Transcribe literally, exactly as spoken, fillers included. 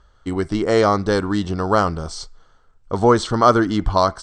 with the Aeon Dead region around us. A voice from other epochs